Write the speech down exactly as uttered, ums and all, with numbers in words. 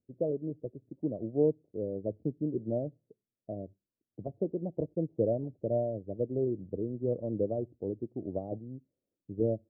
říkal jednu statistiku na úvod, začnu tím i dnes. dvacet jedna procent firem, které zavedly Bring Your Own Device politiku, uvádí, že